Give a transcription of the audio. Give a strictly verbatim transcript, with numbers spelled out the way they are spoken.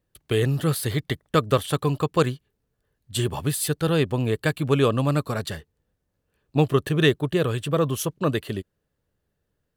ସ୍ପେନ୍‌ର ସେହି ଟିକ୍‌ଟକ୍ ଦର୍ଶକଙ୍କ ପରି, ଯିଏ ଭବିଷ୍ୟତର ଏବଂ ଏକାକୀ ବୋଲି ଅନୁମାନ କରାଯାଏ, ମୁଁ ପୃଥିବୀରେ ଏକୁଟିଆ ରହିଯିବାର ଦୁଃସ୍ୱପ୍ନ ଦେଖିଲି।